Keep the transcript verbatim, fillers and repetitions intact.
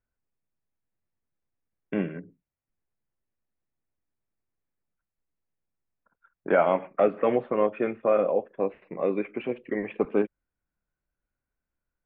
Mhm. Ja, also da muss man auf jeden Fall aufpassen. Also ich beschäftige mich tatsächlich